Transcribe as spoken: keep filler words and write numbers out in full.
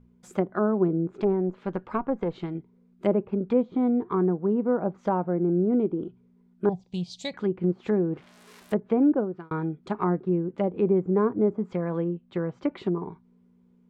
that Irwin stands for the proposition that a condition on a waiver of sovereign immunity must be strictly construed, but then goes on to argue that it is not necessarily jurisdictional.